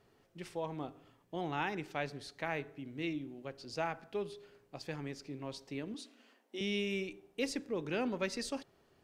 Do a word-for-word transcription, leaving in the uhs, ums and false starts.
de forma online, faz no Skype, e-mail, WhatsApp, todas as ferramentas que nós temos. E esse programa vai ser sorteado.